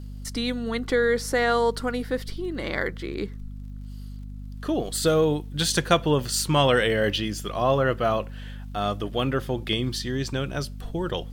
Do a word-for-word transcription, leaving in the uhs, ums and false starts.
Steam Winter Sale twenty fifteen A R G. Cool. So just a couple of smaller A R Gs that all are about uh, the wonderful game series known as Portal.